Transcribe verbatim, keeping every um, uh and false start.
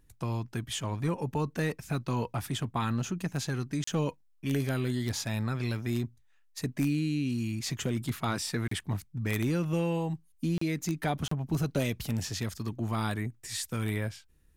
το, το επεισόδιο, οπότε θα το αφήσω πάνω σου και θα σε ρωτήσω λίγα λόγια για σένα, δηλαδή σε τι σεξουαλική φάση σε βρίσκουμε αυτή την περίοδο ή έτσι κάπως από πού θα το έπιανες εσύ αυτό το κουβάρι της ιστορίας.